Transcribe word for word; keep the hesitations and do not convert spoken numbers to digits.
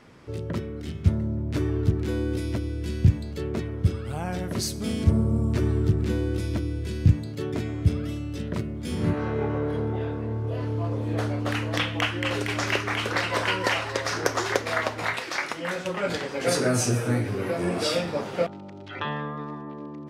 Harvest Moon. Just gonna say thank you.